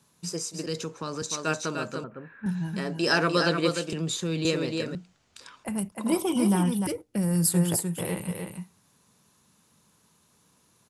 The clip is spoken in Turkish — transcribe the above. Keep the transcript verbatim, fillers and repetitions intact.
Sesimi de çok fazla çıkartamadım. Hı hı. Yani bir arabada bile fikrimi söyleyemedim. Evet, nerelilerdi, eee, Zühre? Eee